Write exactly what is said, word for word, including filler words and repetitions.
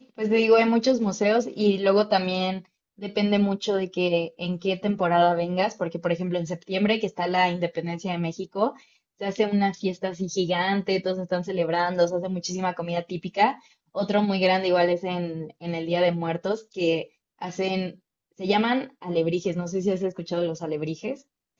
Pues te digo, hay muchos museos y luego también depende mucho de que en qué temporada vengas, porque por ejemplo en septiembre que está la Independencia de México, se hace una fiesta así gigante, todos están celebrando, se hace muchísima comida típica. Otro muy grande igual es en, en el Día de Muertos, que hacen, se llaman alebrijes, no sé si has escuchado de los alebrijes.